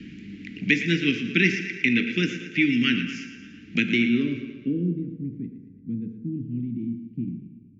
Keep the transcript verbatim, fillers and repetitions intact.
Business was brisk in the first few months, but they lost all their profit when the school holidays came.